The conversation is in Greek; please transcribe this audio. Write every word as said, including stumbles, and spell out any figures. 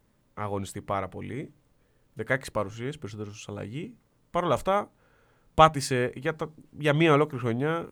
αγωνιστεί πάρα πολύ. δεκαέξι παρουσίες, περισσότερες ως αλλαγή. Παρ' όλα αυτά, πάτησε για, τα, για μία ολόκληρη χρονιά